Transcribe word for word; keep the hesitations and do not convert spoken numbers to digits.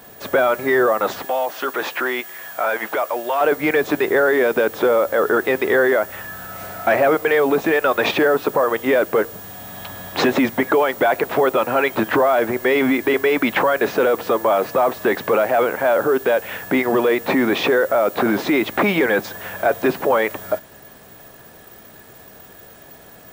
Bound here on a small surface street. Uh, you've got a lot of units in the area that's uh, or in the area. I haven't been able to listen in on the sheriff's department yet, but since he's been going back and forth on Huntington Drive, he may be, they may be trying to set up some uh, stop sticks, but I haven't ha heard that being relayed to the sheriff, uh, to the C H P units at this point.